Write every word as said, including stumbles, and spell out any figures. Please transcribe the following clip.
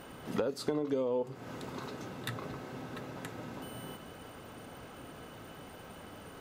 that's gonna go